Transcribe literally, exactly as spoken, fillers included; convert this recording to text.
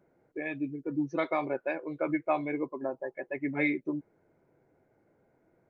हैं, जो जिनका दूसरा काम रहता है, उनका भी काम मेरे को पकड़ाता है। कहता है कि भाई तुम